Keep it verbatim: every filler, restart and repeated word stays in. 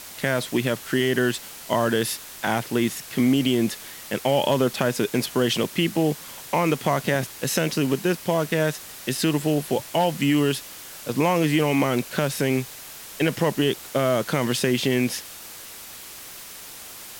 cast, we have creators, artists, athletes, comedians, and all other types of inspirational people on the podcast. Essentially, with this podcast, it's suitable for all viewers as long as you don't mind cussing, inappropriate uh, conversations,